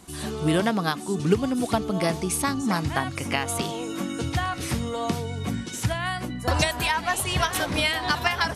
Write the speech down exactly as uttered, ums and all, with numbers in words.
Winona mengaku belum menemukan pengganti sang mantan kekasih. Pengganti apa sih maksudnya? Apa yang harus